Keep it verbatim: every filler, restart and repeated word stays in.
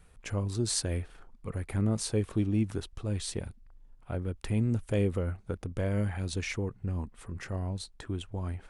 Charles is safe, but I cannot safely leave this place yet. I've obtained the favor that the bearer has a short note from Charles to his wife.